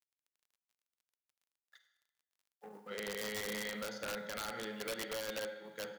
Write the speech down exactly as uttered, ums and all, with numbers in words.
ومثلا كان عامل اللي بالي بالك وكانت